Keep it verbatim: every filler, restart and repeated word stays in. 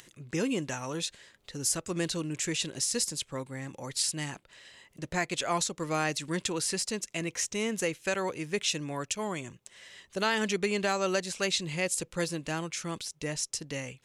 billion dollars to the Supplemental Nutrition Assistance Program, or SNAP. The package also provides rental assistance and extends a federal eviction moratorium. The nine hundred billion dollars legislation heads to President Donald Trump's desk today.